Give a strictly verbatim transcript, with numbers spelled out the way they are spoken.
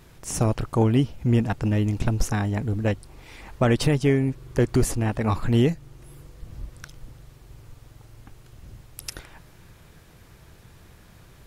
so từ câu lý miền ạt này những lâm xa dạng đối địch và để cho dương tới tu sna tại ngọc khía